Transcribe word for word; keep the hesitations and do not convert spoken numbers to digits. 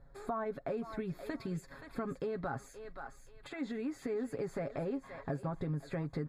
five A three thirties from Airbus. Treasury says S A A has not demonstrated